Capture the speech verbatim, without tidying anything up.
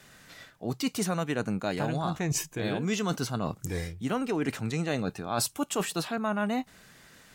오티티 산업이라든가 영화, 콘텐츠들, 네, 어뮤즈먼트 산업 네. 이런 게 오히려 경쟁자인 것 같아요. 아 스포츠 없이도 살만하네.